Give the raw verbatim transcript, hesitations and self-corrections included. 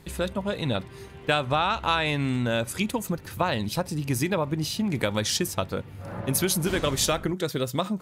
vielleicht noch erinnert. Da war ein äh, Friedhof mit Quallen. Ich hatte die gesehen, aber bin nicht hingegangen, weil ich Schiss hatte. Inzwischen sind wir, glaube ich, stark genug, dass wir das machen